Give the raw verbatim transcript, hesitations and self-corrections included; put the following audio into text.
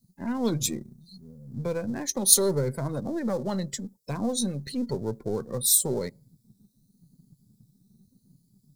allergies. But a national survey found that only about one in two thousand people report a soy